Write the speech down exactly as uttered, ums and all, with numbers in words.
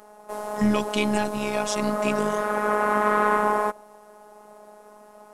Lo que nadie ha sentido.